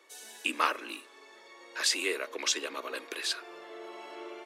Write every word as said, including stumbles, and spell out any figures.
y Marley. Así era como se llamaba la empresa.